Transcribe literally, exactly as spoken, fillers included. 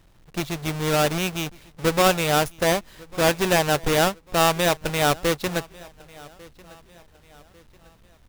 किश जिम्मेवारियें गी निभाने आस्तै कर्ज लैना पेआ तां में अपने आपै च